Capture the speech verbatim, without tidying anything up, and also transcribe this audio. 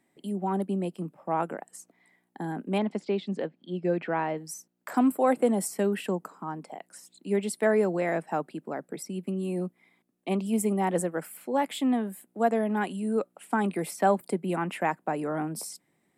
You want to be making progress. Um, manifestations of ego drives come forth in a social context. You're just very aware of how people are perceiving you and using that as a reflection of whether or not you find yourself to be on track by your own st-